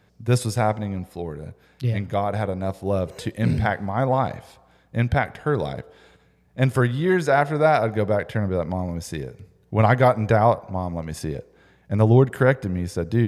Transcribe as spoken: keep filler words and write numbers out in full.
This was happening in Florida. Yeah. And God had enough love to impact my life, impact her life. And for years after that, I'd go back to her and be like, Mom, let me see it. When I got in doubt, Mom, let me see it. And the Lord corrected me. He said, dude,